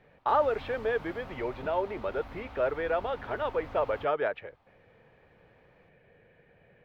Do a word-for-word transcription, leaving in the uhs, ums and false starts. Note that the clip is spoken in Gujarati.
આ વર્ષે મેં વિવિધ યોજનાઓની મદદથી કરવેરામાં ઘણા પૈસા બચાવ્યા છે.